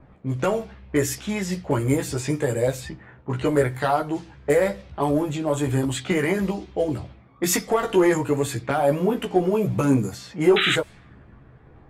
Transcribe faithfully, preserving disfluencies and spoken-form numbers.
Então, pesquise, conheça, se interesse, porque o mercado é aonde nós vivemos, querendo ou não. Esse quarto erro que eu vou citar é muito comum em bandas, e eu que já